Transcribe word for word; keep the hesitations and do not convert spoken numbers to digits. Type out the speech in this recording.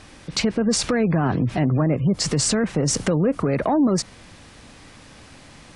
tip of a spray gun, and when it hits the surface, the liquid almost